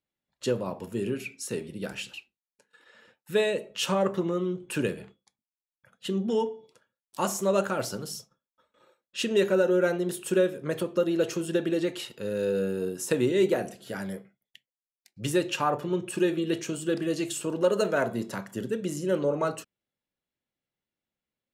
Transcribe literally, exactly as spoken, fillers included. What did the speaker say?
cevabı verir sevgili gençler. Ve çarpımın türevi. Şimdi bu aslına bakarsanız şimdiye kadar öğrendiğimiz türev metotlarıyla çözülebilecek e, seviyeye geldik. Yani bize çarpımın türeviyle çözülebilecek soruları da verdiği takdirde biz yine normal